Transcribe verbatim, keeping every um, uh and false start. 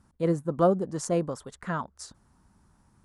It is the blow that disables which counts.